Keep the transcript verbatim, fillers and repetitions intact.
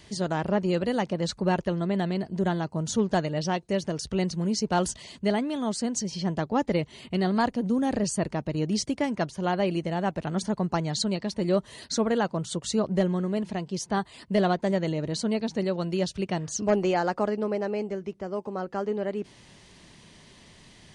L'emissora Ràdio Ebre, la que ha descobert el nomenament durant la consulta de les actes dels plens municipals de l'any mil nou-cents seixanta-quatre, en el marc d'una recerca periodística encapçalada i liderada per la nostra companya Sònia Castelló sobre la construcció del monument franquista de la Batalla de l'Ebre. Sònia Castelló, bon dia, explica'ns. Bon dia. L'acord de nomenament del dictador com a alcalde honorari